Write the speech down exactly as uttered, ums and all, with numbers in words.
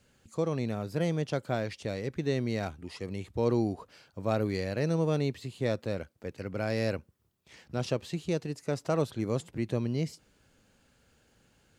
Korony nás zrejme čaká ešte aj epidémia duševných porúch, varuje renomovaný psychiater Peter Brajer. Naša psychiatrická starostlivosť pritom nes...